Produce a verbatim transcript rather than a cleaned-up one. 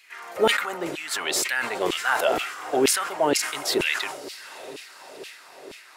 like when the user is standing on a ladder or is otherwise insulated.